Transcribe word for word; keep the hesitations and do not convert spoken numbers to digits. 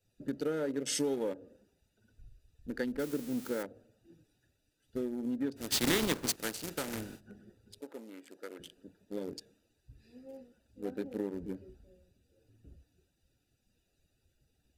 Петра Ершова на конька-горбунка, что в небесных селениях, и спроси там, сколько мне еще, короче, плавать в этой проруби.